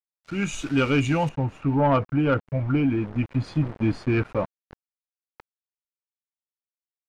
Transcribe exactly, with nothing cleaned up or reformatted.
Plus, les régions sont souvent appelées à combler les déficits des C F A.